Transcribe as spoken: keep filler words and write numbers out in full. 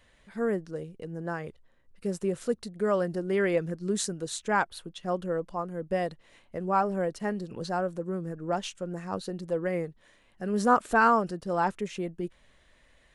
hurriedly in the night, because the afflicted girl in delirium had loosened the straps which held her upon her bed, and while her attendant was out of the room had rushed from the house into the rain, and was not found until after she had been